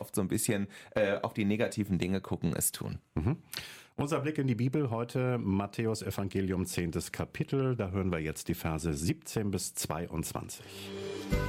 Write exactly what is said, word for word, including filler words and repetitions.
oft so ein bisschen äh, auf die negativen Dinge gucken, es tun. Mhm. Unser Blick in die Bibel heute, Matthäus Evangelium, zehntes Kapitel. Da hören wir jetzt die Verse siebzehn bis zweiundzwanzig.